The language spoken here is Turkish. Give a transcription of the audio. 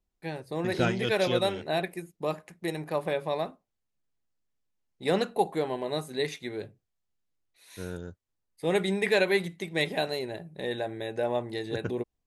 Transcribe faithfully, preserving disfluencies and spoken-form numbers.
Ha, sonra İnsan indik arabadan, yatıyordu. herkes baktık benim kafaya falan. Yanık kokuyorum ama nasıl, leş gibi. He. Sonra bindik arabaya, gittik mekana yine. Eğlenmeye devam, gece dur.